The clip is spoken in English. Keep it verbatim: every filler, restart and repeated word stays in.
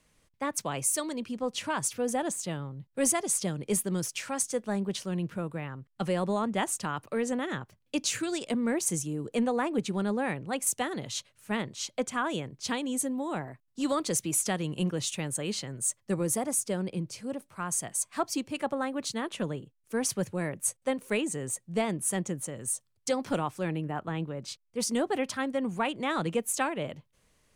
That's why so many people trust Rosetta Stone. Rosetta Stone is the most trusted language learning program, available on desktop or as an app. It truly immerses you in the language you want to learn, like Spanish, French, Italian, Chinese, and more. You won't just be studying English translations. The Rosetta Stone intuitive process helps you pick up a language naturally, first with words, then phrases, then sentences. Don't put off learning that language. There's no better time than right now to get started.